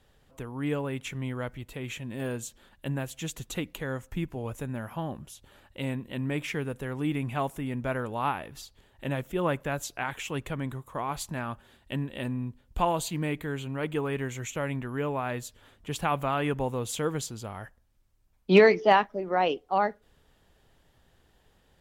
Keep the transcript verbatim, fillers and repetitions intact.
the real H M E reputation is, and that's just to take care of people within their homes and, and make sure that they're leading healthy and better lives. And I feel like that's actually coming across now, and, and policymakers and regulators are starting to realize just how valuable those services are. You're exactly right. Our